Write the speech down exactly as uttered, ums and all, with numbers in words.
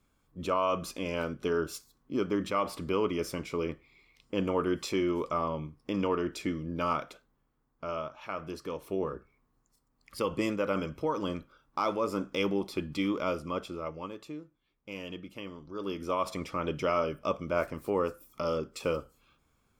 jobs and their, you know, their job stability essentially in order to, um, in order to not, uh, have this go forward. So being that I'm in Portland, I wasn't able to do as much as I wanted to. And it became really exhausting trying to drive up and back and forth, uh, to,